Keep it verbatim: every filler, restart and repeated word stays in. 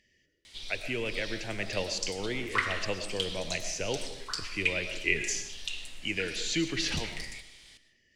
I feel like every time I tell a story, if I tell the story about myself, I feel like it's either super self